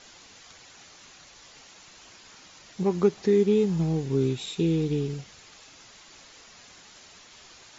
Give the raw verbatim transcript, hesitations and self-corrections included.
богатыри новые серии